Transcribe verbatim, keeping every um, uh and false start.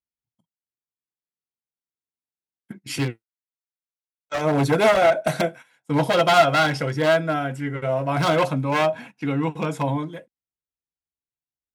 是。呃，我觉得怎么获得八百万，首先呢，这个网上有很多这个如何从